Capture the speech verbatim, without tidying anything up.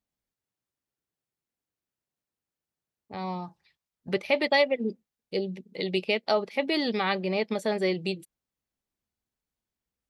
آه. بتحبي طيب ال الب البيكات أو بتحبي المعجنات مثلًا زي البيتزا؟